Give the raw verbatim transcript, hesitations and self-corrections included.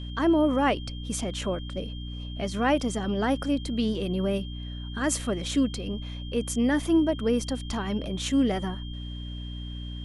"I'm all right," he said shortly. "As right as I'm likely to be anyway. As for the shooting, it's nothing but waste of time and shoe leather."